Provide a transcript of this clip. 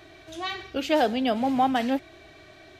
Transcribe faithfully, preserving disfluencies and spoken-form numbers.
lúc xưa mình nhổ mông mó mà nhổ